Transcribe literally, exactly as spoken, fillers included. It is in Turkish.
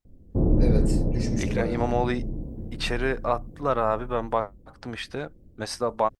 Evet, düşmüştü Ekrem bayağı. İmamoğlu içeri attılar abi. Ben baktım işte. Mesela